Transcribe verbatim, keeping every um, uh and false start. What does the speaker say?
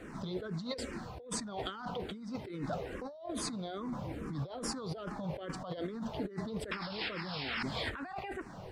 trinta dias, ou se não, ato quinze e trinta. Ou se não, me dá o seu usado como parte de pagamento, que de repente você acaba nem pagando nada. Agora que essa